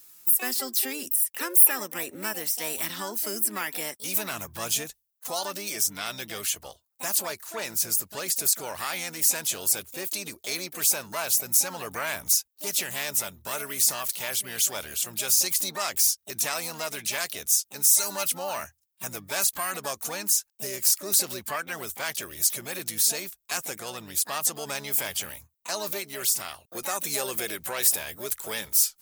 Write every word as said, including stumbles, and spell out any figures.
Special treats. Come celebrate Mother's Day at Whole Foods Market. Even on a budget, quality is non-negotiable. That's why Quince is the place to score high-end essentials at fifty to eighty percent less than similar brands. Get your hands on buttery soft cashmere sweaters from just sixty bucks, Italian leather jackets, and so much more. And the best part about Quince, they exclusively partner with factories committed to safe, ethical, and responsible manufacturing. Elevate your style without the elevated price tag with Quince.